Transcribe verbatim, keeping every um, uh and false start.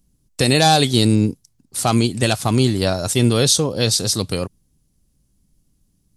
Tener a alguien fami- de la familia haciendo eso es, es lo peor.